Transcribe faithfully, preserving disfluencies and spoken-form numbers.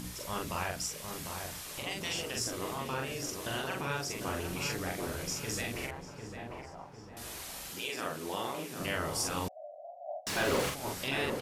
It's unbiased, unbiased. And there's some wrong bodies. Another biopsy finding you should recognize is M K. These are long, narrow cells, pedal, and